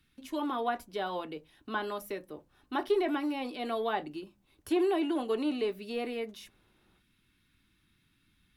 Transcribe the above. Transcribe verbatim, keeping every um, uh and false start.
chuo ma wat jaode manosetho, makinde mang'eny en owadgi. Timno iluongo ni leverage.